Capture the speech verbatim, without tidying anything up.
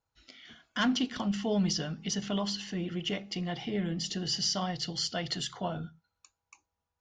Anticonformism is a philosophy rejecting adherence to the societal status quo.